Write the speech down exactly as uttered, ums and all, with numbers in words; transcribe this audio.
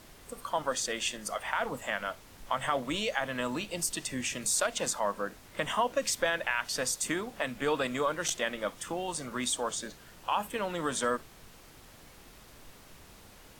of conversations I've had with Hannah on how we at an elite institution such as Harvard can help expand access to and build a new understanding of tools and resources often only reserved